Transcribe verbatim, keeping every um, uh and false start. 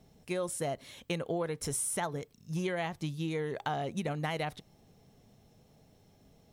skill set in order to sell it year after year, uh, you know, night after